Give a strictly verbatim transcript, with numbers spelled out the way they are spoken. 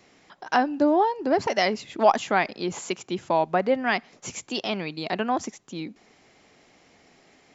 Um, the one the website that I sh- watch right is sixty four, but then right sixty end already. I don't know sixty.